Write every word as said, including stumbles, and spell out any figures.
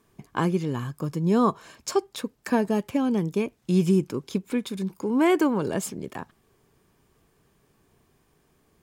아기를 낳았거든요. 첫 조카가 태어난 게 이리도 기쁠 줄은 꿈에도 몰랐습니다.